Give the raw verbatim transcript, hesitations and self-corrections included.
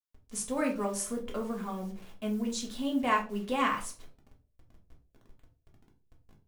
The Story Girl slipped over home, and when she came back, we gasped.